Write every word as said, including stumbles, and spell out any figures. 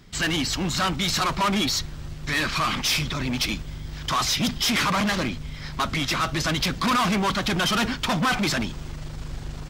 نیست، اون زن بی سر و پا نیست. بفهم چی داری میگی؟ تو از هیچی خبر نداری و بی جهت بزنی که گناهی مرتکب نشده تهمت میزنی.